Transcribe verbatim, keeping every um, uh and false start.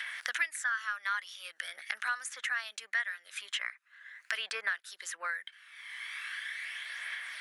The prince saw how naughty he had been and promised to try and do better in the future, but he did not keep his word.